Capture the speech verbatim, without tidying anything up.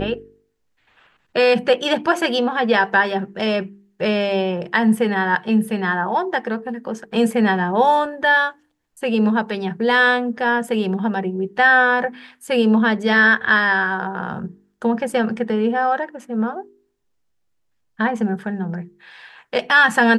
¿ok? Este, y después seguimos allá, para allá, eh, eh, a Ensenada, Ensenada Honda, creo que es la cosa. Ensenada Honda, seguimos a Peñas Blancas, seguimos a Mariguitar, seguimos allá a, ¿cómo es que se llama? ¿Qué te dije ahora que se llamaba? Ay, se me fue el nombre. Eh, ah, San